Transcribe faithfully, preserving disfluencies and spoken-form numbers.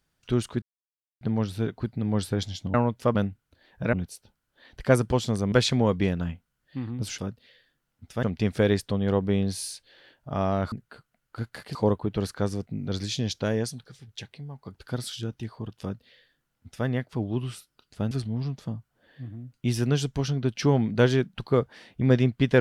Тур, с които не можеш да, които не можеш да срещнеш много. Реално това мен. Ремницата. Така започна за мен. Беше моя би ен ай. Mm-hmm. Това е Тим Ферис, Тони Робинс, а, как, как е хора, които разказват различни неща и аз съм такъв, чакай малко, как така разсъждават тия хора? Това, това е някаква лудост. Това е невъзможно това. Mm-hmm. И изведнъж започнах да чувам. Даже тук има един Питер